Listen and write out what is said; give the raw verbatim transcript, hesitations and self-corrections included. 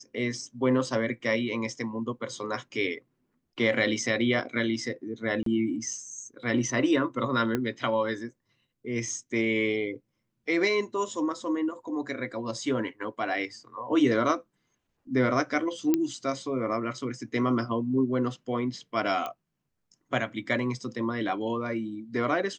es bueno saber que hay en este mundo personas que, que realizaría, realice, realiz, realizarían, perdóname, me trabo a veces, este, eventos o más o menos como que recaudaciones, ¿no? Para eso, ¿no? Oye, de verdad, de verdad, Carlos, un gustazo de verdad hablar sobre este tema, me has dado muy buenos points para, para aplicar en este tema de la boda y de verdad eres